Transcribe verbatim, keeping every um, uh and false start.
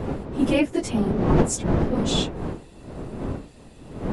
He gave the tame monster a push.